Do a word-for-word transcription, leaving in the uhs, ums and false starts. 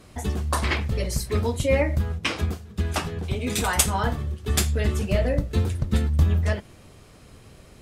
Get a swivel chair and your tripod, put it together.